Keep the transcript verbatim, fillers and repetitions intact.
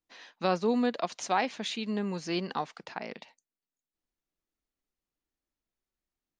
war somit auf zwei verschiedene Museen aufgeteilt.